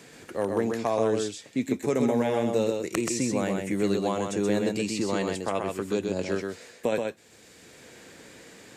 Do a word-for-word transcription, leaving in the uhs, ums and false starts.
or, or ring, ring collars. You could put them around the, the A C line if you really wanted to, and the D C line is probably for good measure. But